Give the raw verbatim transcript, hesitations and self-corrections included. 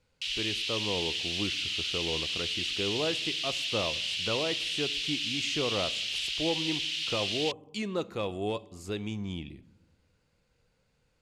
Перестановок в высших эшелонах российской власти осталось. Давайте все-таки еще раз вспомним, кого и на кого заменили.